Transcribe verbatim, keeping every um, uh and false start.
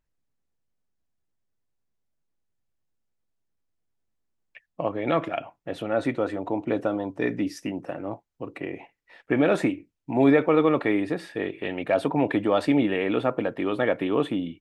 Ok, no, claro, es una situación completamente distinta, ¿no? Porque, primero sí, muy de acuerdo con lo que dices. Eh, en mi caso, como que yo asimilé los apelativos negativos y